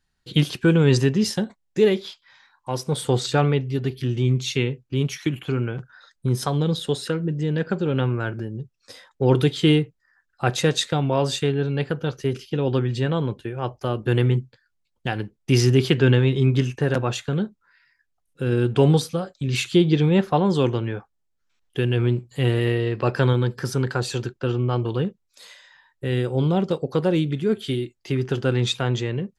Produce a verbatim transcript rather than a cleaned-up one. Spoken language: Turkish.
İlk bölümü izlediysen direkt aslında sosyal medyadaki linçi, linç kültürünü, insanların sosyal medyaya ne kadar önem verdiğini, oradaki açığa çıkan bazı şeylerin ne kadar tehlikeli olabileceğini anlatıyor. Hatta dönemin yani dizideki dönemin İngiltere başkanı e, domuzla ilişkiye girmeye falan zorlanıyor. Dönemin e, bakanının kızını kaçırdıklarından dolayı. E, onlar da o kadar iyi biliyor ki Twitter'da linçleneceğini.